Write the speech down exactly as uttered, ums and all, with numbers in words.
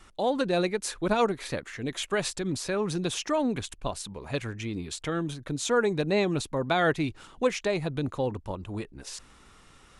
All the delegates, without exception, expressed themselves in the strongest possible heterogeneous terms concerning the nameless barbarity which they had been called upon to witness.